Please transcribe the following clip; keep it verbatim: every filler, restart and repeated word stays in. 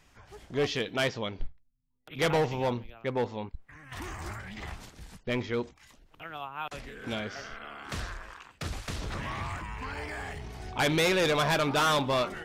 Good shit, nice one. Get both of them. Get both of them. Thanks, Joop. I don't know how I did it. Nice. I meleeed him, I had him down, but